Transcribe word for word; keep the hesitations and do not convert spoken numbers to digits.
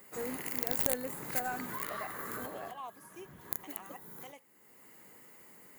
انتي اصلا لسه طالعه من الفرح اللي هو طالعه. بصي انا قعدت ثلاث